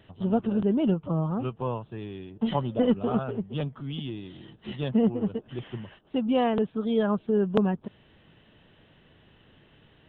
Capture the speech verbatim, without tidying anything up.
Je vois que vous aimez le porc. Hein? Le porc, c'est formidable, hein? Bien cuit et c'est bien pour l'estomac. C'est bien le sourire en ce beau matin.